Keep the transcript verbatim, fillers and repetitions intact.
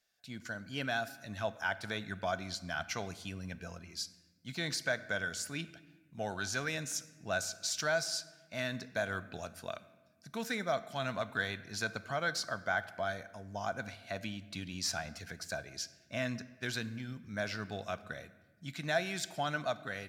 you from E M F and help activate your body's natural healing abilities. You can expect better sleep, more resilience, less stress, and better blood flow. The cool thing about Quantum Upgrade is that the products are backed by a lot of heavy-duty scientific studies, and there's a new measurable upgrade. You can now use Quantum Upgrade